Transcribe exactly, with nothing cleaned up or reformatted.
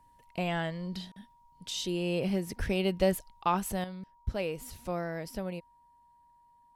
and she has created this awesome place for so many